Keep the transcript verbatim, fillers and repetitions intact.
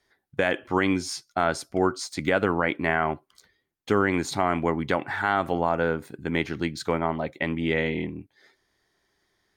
that brings uh, sports together right now during this time where we don't have a lot of the major leagues going on, like N B A and